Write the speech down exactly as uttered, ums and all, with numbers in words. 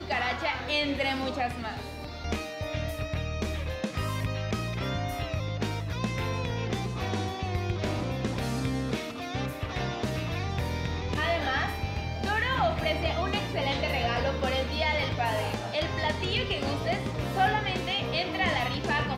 cucaracha, entre muchas más. Además, Toro ofrece un excelente regalo por el Día del Padre. El platillo que gustes solamente entra a la rifa